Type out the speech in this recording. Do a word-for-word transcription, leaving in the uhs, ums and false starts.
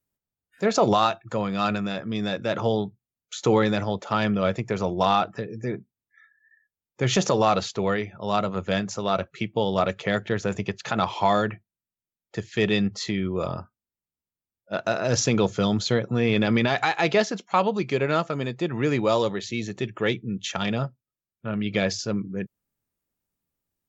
There's a lot going on in that. I mean, that, that whole story and that whole time, though, I think there's a lot. There, there, there's just a lot of story, a lot of events, a lot of people, a lot of characters. I think it's kind of hard to fit into uh, a, a single film, certainly. And I mean, I, I guess it's probably good enough. I mean, it did really well overseas. It did great in China. Um, you guys, some. It,